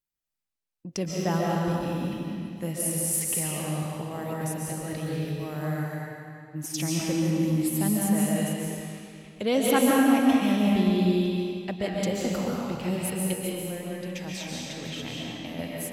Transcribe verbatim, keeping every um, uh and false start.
developing this skill or this ability or strengthening these senses, it is something that can be a bit difficult because it's learning to trust your intuition. It's